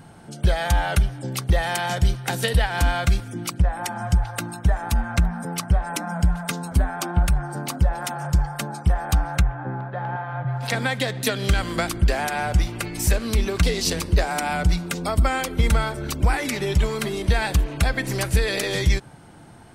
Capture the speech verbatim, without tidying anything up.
Dabi, Dabi, I said Dabi. Can I get your number, Dabi? Send me location, Dabi. Baba, Ima, why you they do me that? Everything I say, you